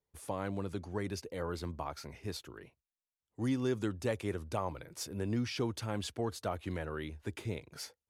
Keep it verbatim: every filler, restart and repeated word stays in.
Find one of the greatest eras in boxing history. Relive their decade of dominance in the new Showtime sports documentary, The Kings.